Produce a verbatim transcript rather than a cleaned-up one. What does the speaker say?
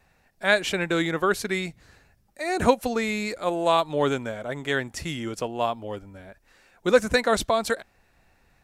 at Shenandoah University, and hopefully a lot more than that. I can guarantee you it's a lot more than that. We'd like to thank our sponsor,